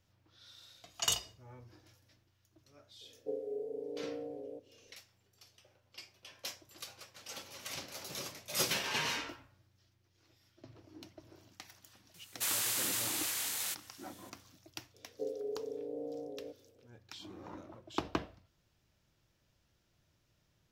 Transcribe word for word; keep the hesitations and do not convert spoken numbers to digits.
Um, that's